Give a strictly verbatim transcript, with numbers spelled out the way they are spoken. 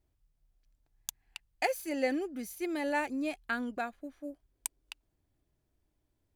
Esi le nuɖusime la nye aŋgba ƒuƒu.